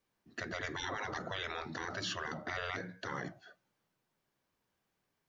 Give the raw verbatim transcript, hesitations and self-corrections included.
che derivavano da quelle montate sulla L-Type.